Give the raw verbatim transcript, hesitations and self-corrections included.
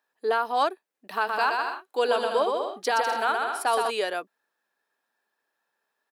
Lahore, Dhaka, Colombo, Jaffna, Saudi Arab.